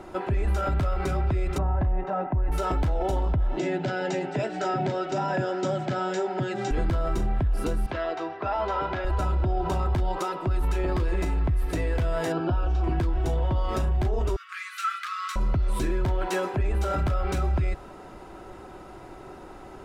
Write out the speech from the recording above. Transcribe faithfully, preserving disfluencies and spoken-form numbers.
Признаком любви твоей так высоко. Не долететь с тобой вдвоем, но знаю мысленно. Засяду в голове так глубоко, как выстрелы, стирая нашу любовь. Буду признаком, сегодня признаком любви.